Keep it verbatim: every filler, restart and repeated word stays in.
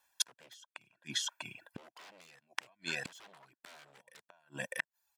tiskiin, tiskiin. Muka mieti sanoi päälle, päälle